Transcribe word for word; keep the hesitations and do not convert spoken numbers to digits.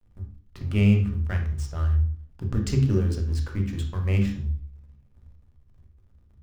to gain from Frankenstein the particulars of his creature's formation.